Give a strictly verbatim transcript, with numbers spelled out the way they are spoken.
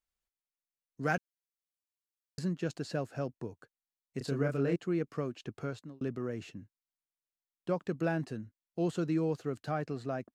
Radical isn't just a self-help book, it's a revelatory approach to personal liberation. Doctor Blanton, also the author of titles like